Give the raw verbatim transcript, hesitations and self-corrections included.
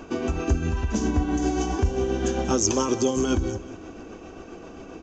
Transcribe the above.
از مردم